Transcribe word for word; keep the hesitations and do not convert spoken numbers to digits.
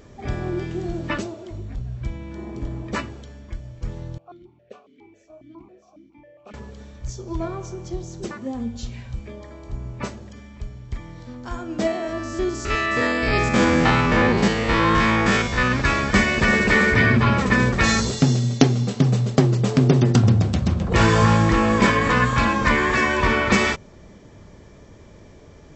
So lost just without you. I miss this days.